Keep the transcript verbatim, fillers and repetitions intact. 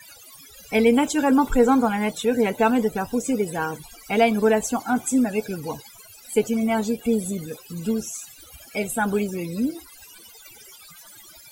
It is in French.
Elle est naturellement présente dans la nature et elle permet de faire pousser les arbres. Elle a une relation intime avec le bois. C'est une énergie paisible, douce. Elle symbolise le yin.